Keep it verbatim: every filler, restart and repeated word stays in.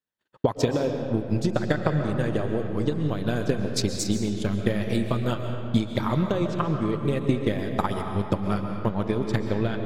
或者咧，唔知大家今年咧又會唔會因為咧即係目前市面上嘅氣氛啦，而減低參與呢一啲嘅大型活動啦？我哋都請到咧